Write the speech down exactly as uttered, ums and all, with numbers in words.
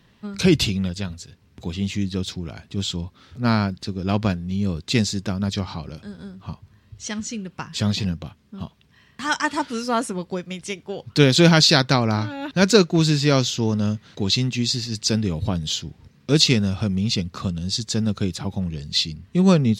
可以停了这样子。果心区就出来就说，那这个老板你有见识到那就好了，嗯嗯，好，相信了吧，相信了吧，嗯、好。他啊，他不是说他什么鬼没见过，对，所以他吓到啦。嗯、那这个故事是要说呢，果心居士是真的有幻术，而且呢，很明显可能是真的可以操控人心，因为你